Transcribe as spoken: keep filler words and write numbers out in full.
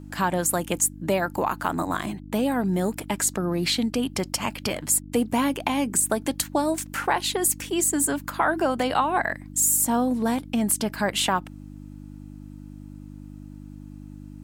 avocados like it's their guac on the line. They are milk expiration date detectives. They bag eggs like the twelve precious pieces of cargo they are. So let Instacart shop